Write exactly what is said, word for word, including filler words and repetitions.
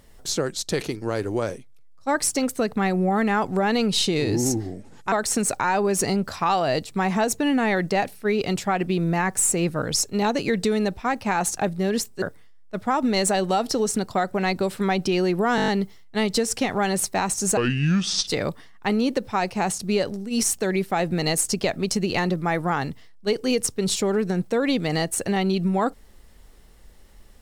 starts ticking right away. Clark stinks like my worn-out running shoes. Ooh. Clark since I was in college. My husband and I are debt-free and try to be max savers. Now that you're doing the podcast, I've noticed that the problem is I love to listen to Clark when I go for my daily run, and I just can't run as fast as I used to. I need the podcast to be at least thirty-five minutes to get me to the end of my run. Lately, it's been shorter than thirty minutes, and I need more.